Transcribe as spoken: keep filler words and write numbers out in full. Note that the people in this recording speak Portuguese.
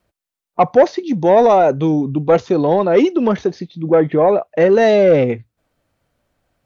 a posse de bola do, do Barcelona e do Manchester City do Guardiola, ela é